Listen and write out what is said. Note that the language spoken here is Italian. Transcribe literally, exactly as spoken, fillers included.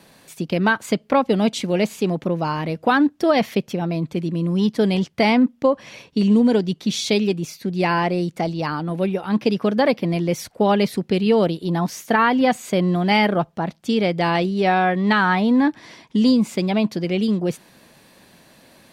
Ma se proprio noi ci volessimo provare, quanto è effettivamente diminuito nel tempo il numero di chi sceglie di studiare italiano? Voglio anche ricordare che nelle scuole superiori in Australia, se non erro a partire da year nine, l'insegnamento delle lingue